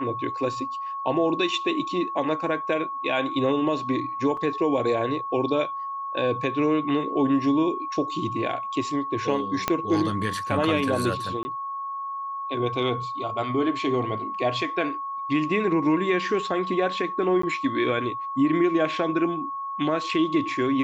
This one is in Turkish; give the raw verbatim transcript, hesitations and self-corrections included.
anlatıyor klasik. Ama orada işte iki ana karakter, yani inanılmaz bir Joe Petro var yani. Orada e, Petro'nun oyunculuğu çok iyiydi ya. Kesinlikle şu an üç dört bölüm sana yayınlandı sezon. Evet evet. Ya ben böyle bir şey görmedim. Gerçekten bildiğin rolü yaşıyor, sanki gerçekten oymuş gibi. Yani yirmi yıl yaşlandırma şeyi geçiyor.